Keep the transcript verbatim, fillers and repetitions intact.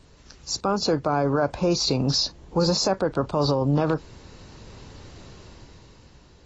sponsored by Representative Hastings, was a separate proposal never